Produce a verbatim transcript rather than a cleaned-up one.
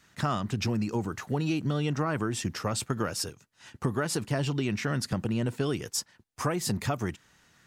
com to join the over twenty-eight million drivers who trust Progressive. Progressive Casualty Insurance Company and Affiliates. Price and coverage.